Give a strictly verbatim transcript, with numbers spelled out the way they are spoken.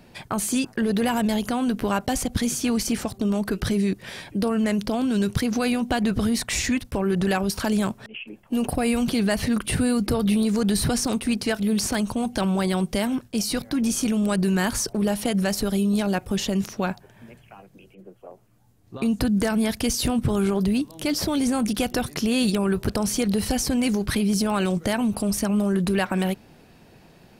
Ainsi, le dollar américain ne pourra pas s'apprécier aussi fortement que prévu. Dans le même temps, nous ne prévoyons pas de brusque chute pour le dollar australien. Nous croyons qu'il va fluctuer autour du niveau de soixante-huit virgule cinquante à moyen terme et surtout d'ici le mois de mars où la Fed va se réunir la prochaine fois. Une toute dernière question pour aujourd'hui. Quels sont les indicateurs clés ayant le potentiel de façonner vos prévisions à long terme concernant le dollar américain ?